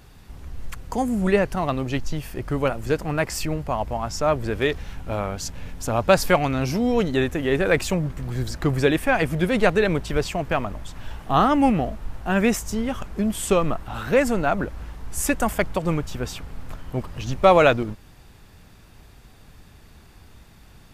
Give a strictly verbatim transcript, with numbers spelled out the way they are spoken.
Quand vous voulez atteindre un objectif et que voilà, vous êtes en action par rapport à ça, vous avez, euh, ça ne va pas se faire en un jour, il y a des, il y a des tas d'actions que, que vous allez faire et vous devez garder la motivation en permanence. À un moment, investir une somme raisonnable, c'est un facteur de motivation. Donc je ne dis pas voilà, de